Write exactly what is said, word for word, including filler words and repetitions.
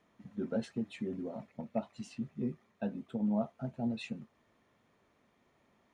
de basket suédois ont participé à des tournois internationaux.